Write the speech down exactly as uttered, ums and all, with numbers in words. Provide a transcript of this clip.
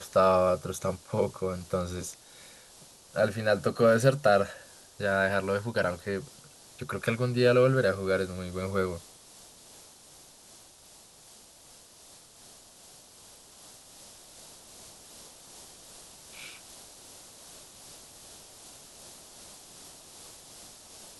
gustaba, a otros tampoco, entonces al final tocó desertar, ya dejarlo de jugar, aunque yo creo que algún día lo volveré a jugar, es muy buen juego.